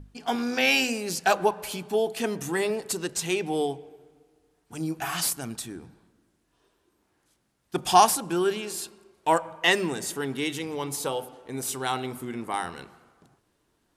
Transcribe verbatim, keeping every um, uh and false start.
Be amazed at what people can bring to the table when you ask them to. The possibilities are endless for engaging oneself in the surrounding food environment.